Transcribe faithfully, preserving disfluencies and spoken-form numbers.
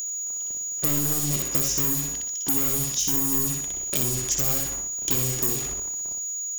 Ronald McPherson, Leon Chino, and Chad Gamble.